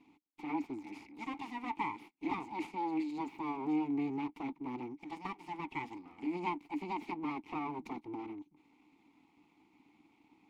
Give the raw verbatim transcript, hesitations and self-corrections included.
So this is this. You don't deserve a pass. Yes, I see it's just uh, me and me not talk about him. He does not deserve a pass anymore. If you got, if you got something to try, we'll talk about him.